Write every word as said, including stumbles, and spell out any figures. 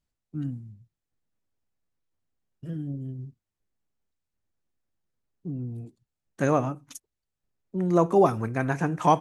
อืมอืมอืมแต่ก็แบบว่าอืมเราก็หวังเหมือนกันนะทั้งท็อป